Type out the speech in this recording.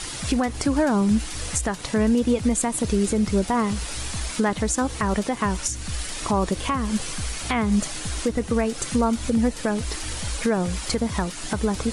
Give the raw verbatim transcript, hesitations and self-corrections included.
She went to her own, stuffed her immediate necessities into a bag, let herself out of the house, called a cab, and, with a great lump in her throat, drove to the help of Letty.